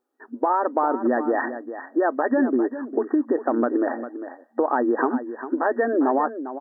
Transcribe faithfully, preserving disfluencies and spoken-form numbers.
बार बार दिया गया है। यह भजन भी उसी के संबंध में है। तो आइए हम भजन नवासी